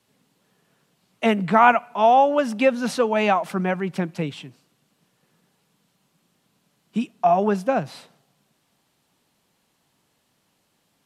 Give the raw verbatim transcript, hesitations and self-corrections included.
And God always gives us a way out from every temptation. He always does.